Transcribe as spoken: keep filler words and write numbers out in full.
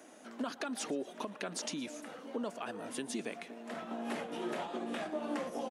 Nach ganz hoch kommt ganz tief und auf einmal sind sie weg.